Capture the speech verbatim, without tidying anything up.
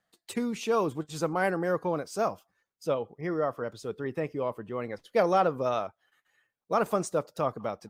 two shows, which is a minor miracle in itself. So here we are for episode three. Thank you all for joining us. We got a lot of uh, a lot of fun stuff to talk about today.